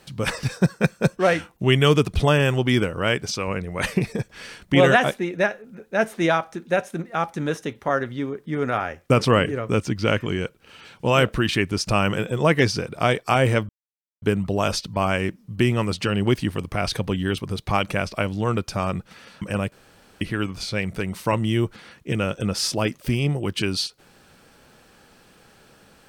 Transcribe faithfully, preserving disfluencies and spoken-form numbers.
but right. we know that the plan will be there, right? So anyway, Peter, well, that's I, the that that's the opti- that's the optimistic part of you you and I. That's right. You know. That's exactly it. Well, I appreciate this time, and, and like I said, I I have been blessed by being on this journey with you for the past couple of years with this podcast. I've learned a ton, and I hear the same thing from you in a in a slight theme, which is